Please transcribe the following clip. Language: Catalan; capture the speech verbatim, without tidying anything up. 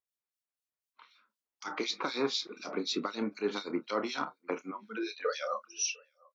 Aquesta és la principal empresa de Vitòria per nombre de treballadors.